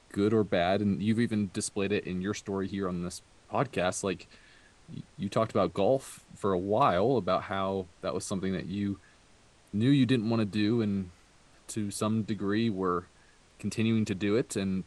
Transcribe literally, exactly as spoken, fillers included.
good or bad, and you've even displayed it in your story here on this podcast. Like, you talked about golf for a while, about how that was something that you knew you didn't want to do, and to some degree were continuing to do it. And